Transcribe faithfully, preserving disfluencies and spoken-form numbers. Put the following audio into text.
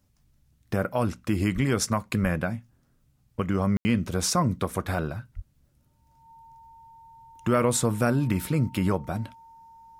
Det er alltid hyggelig å snakke med deg, og du har mye interessant å fortelle. Du er også veldig flink i jobben.